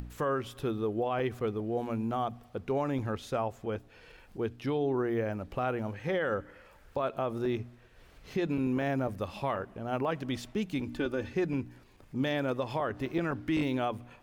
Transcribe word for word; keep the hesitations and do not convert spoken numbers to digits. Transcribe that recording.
refers to the wife or the woman not adorning herself with, with jewelry and a plaiting of hair, but of the hidden man of the heart. And I'd like to be speaking to the hidden man of the heart, the inner being of,